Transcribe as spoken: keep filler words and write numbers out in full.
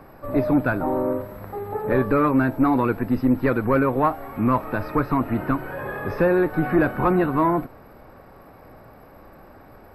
et son talent. Elle dort maintenant dans le petit cimetière de Bois-le-Roi, morte à soixante-huit ans, celle qui fut la première vente